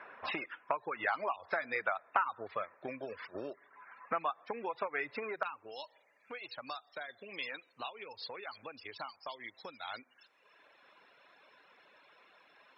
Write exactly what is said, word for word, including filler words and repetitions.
器，包括养老在内的大部分公共服务。那么，中国作为经济大国，为什么在公民老有所养问题上遭遇困难？